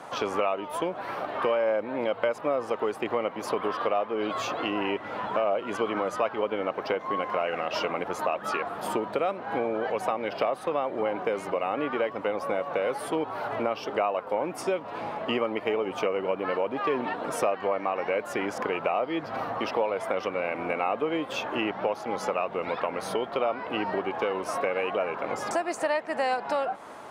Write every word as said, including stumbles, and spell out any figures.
Zdravicu. To je pesma za koju stihove napisao Duško Radović i izvodimo je svake godine na početku i na kraju naše manifestacije. Sutra u osamnaest časova u en te es dvorani, direktna prenos na er te esu, naš gala koncert. Ivan Mihajlović je ove godine voditelj sa dvoje male dece, Iskra i David, iz škole Snežane Nenadović i posebno se radujemo tome sutra i budite uz te ve i gledajte nas. Šta biste rekli da je to